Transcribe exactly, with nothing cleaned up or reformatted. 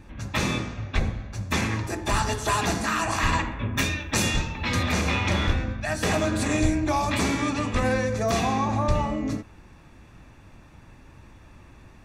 seventeen gone to the graveyard.